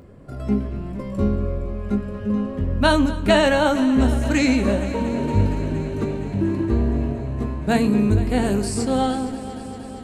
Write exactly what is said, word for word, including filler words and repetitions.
Mão de caramba fria, bem me quero só.